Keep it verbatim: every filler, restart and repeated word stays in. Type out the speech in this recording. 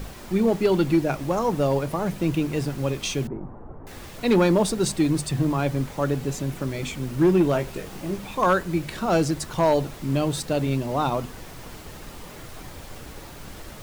We won't be able to do that well, though, if our thinking isn't what it should be. Anyway, most of the students to whom I've imparted this information really liked it, in part because it's called No Studying Allowed.